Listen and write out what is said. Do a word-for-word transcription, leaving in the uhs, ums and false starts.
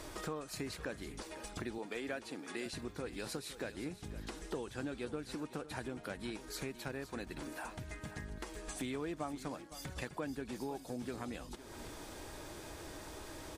세 시까지, 그리고 매일 아침 네 시부터 여섯 시까지, 또 저녁 여덟 시부터 자정까지 세 차례 보내드립니다. 비오에이 방송은 객관적이고 공정하며